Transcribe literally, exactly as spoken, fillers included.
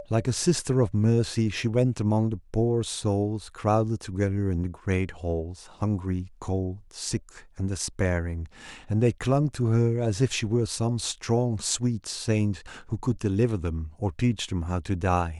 Like a sister of mercy, she went among the poor souls crowded together in the great halls, hungry, cold, sick, and despairing, and they clung to her as if she were some strong, sweet saint who could deliver them or teach them how to die.